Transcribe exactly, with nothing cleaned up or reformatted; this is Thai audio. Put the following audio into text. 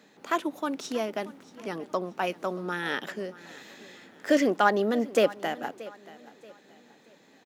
ถ้าทุกคนเคลียร์กันอย่างตรงไปตรงมาคือคือถึงตอนนี้มันเจ็บแต่แบบ